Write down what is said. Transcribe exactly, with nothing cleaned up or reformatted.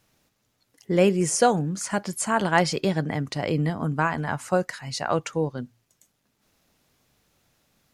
Lady Soames hatte zahlreiche Ehrenämter inne und war eine erfolgreiche Autorin.